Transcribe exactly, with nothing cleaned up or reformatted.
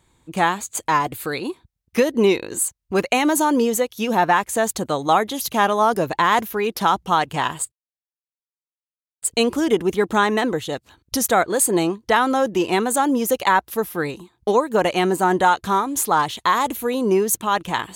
Podcasts ad-free? Good news! With Amazon Music, you have access to the largest catalog of ad-free top podcasts. It's included with your Prime membership. To start listening, download the Amazon Music app for free or go to amazon.com slash ad-free news podcast.